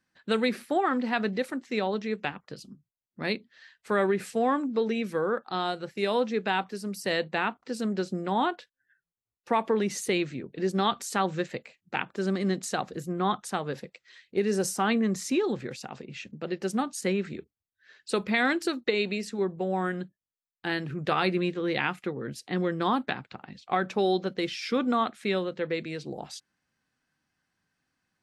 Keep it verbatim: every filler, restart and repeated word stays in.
The Reformed have a different theology of baptism, right? For a Reformed believer, uh, the theology of baptism said baptism does not properly save you. It is not salvific. Baptism in itself is not salvific. It is a sign and seal of your salvation, but it does not save you. So parents of babies who were born and who died immediately afterwards and were not baptized are told that they should not feel that their baby is lost.